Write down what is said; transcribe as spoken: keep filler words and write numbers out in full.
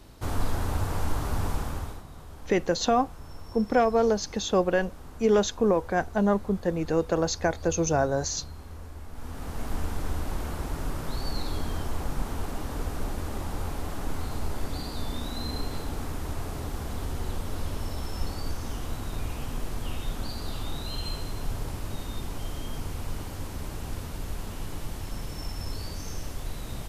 Fet açò, comprova les que sobren i les col·loca en el contenidor de les cartes usades.